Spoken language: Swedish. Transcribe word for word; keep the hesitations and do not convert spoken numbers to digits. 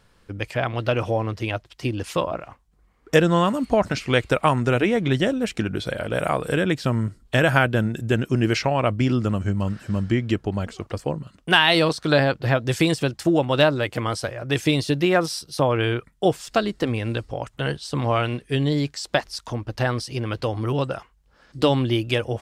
bekväm och där du har någonting att tillföra. Är det någon annan partnerstorlek där andra regler gäller, skulle du säga? Eller är det, liksom, är det här den, den universala bilden av hur man, hur man bygger på Microsoft-plattformen? Nej, jag skulle hävda, det finns väl två modeller kan man säga. Det finns ju dels, så har du ofta lite mindre partner som har en unik spetskompetens inom ett område. De ligger